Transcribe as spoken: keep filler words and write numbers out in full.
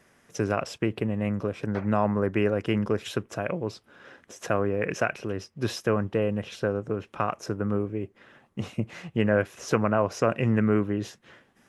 that speaking in English, and there'd normally be like English subtitles to tell you it's actually just still in Danish, so that those parts of the movie, you know, if someone else in the movies